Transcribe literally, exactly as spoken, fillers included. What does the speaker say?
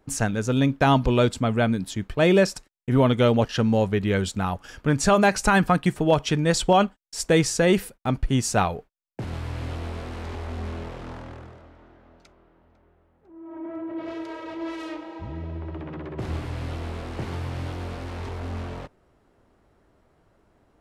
There's a link down below to my Remnant two playlist if you want to go and watch some more videos now. But until next time, thank you for watching this one. Stay safe and peace out.